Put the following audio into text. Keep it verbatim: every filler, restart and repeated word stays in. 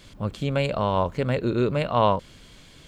หัวขี้ไม่ออกใช่ไหมอือๆไม่ออก